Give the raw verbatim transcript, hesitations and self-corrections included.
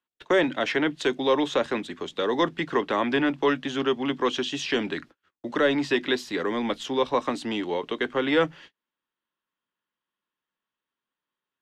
თქვენ აშენებთ სეკულარულ სახელმწიფოს და როგორ ფიქრობთ ამდენად პოლიტიზირებული პროცესის შემდეგ უკრაინის ეკლესია, რომელმაც სულ ახლახანს მიიღო ავტოკეფალია,